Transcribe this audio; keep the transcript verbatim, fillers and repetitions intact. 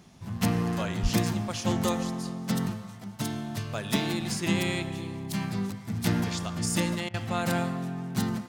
В твоей жизни пошел дождь, полились реки, пришла осенняя пора,